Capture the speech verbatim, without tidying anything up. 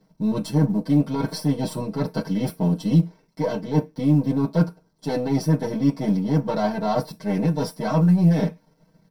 مجھے booking clerk سے یہ سن کر تکلیف پہنچی کہ اگلے تین دنوں تک چنئی سے دہلی کے لیے براہ راست ٹرینیں دستیاب نہیں ہیں۔